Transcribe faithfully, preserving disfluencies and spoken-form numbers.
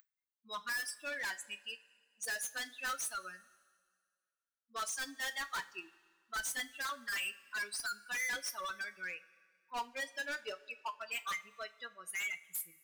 মহাৰাষ্ট্ৰৰ ৰাজনীতিত যশৱন্তৰাও চৱন, বসন্তদাদা পাটিল, বসন্তৰাও নাইক আৰু শংকৰৰাও চৱনৰ দৰে কংগ্ৰেছ দলৰ ব্যক্তিসকলে আধিপত্য বজাই ৰাখিছিল।